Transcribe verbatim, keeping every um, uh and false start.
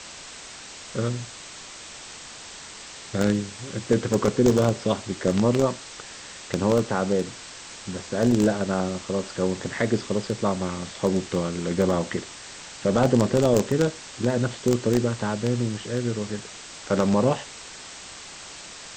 اه. ايوه. انت انت فكرتني بواحد صاحبي كان مره، كان هو تعبان، بس قال لي لا انا خلاص، كان كان حاجز خلاص يطلع مع اصحابه بتوع الجامعه وكده. فبعد ما طلع وكده لقى نفسه طول الطريق بقى تعبان ومش قادر وكده. فلما راح